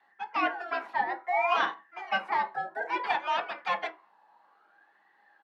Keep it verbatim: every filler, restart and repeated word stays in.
ก็ตอนมึงมาขอกูอ่ะมึงมาขอกูกูก็เดือดร้อนเหมือนกันแต่